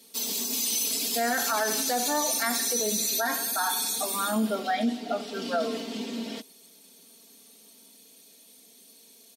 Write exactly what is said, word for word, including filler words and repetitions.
There are several accident black spots along the length of the road.